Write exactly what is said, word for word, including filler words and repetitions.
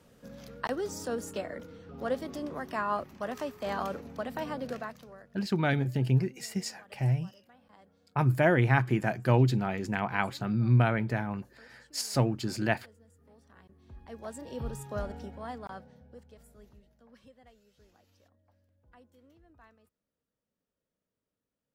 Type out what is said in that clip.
I was so scared. What if it didn't work out? What if I failed? What if I had to go back to work? A little moment thinking, is this okay? I'm very happy that GoldenEye is now out and I'm mowing down soldiers left. I wasn't able to spoil the people I love with gifts like the way that I usually like to. I didn't even buy my